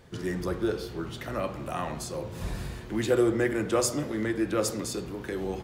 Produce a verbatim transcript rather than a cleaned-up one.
Games like this, we're just kind of up and down. So we just had to make an adjustment. We made the adjustment and said, okay, well,